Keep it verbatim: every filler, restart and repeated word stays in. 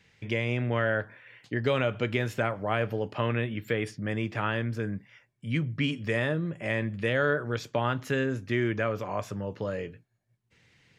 game where you're going up against that rival opponent you faced many times and you beat them and their responses, dude, that was awesome. Well played.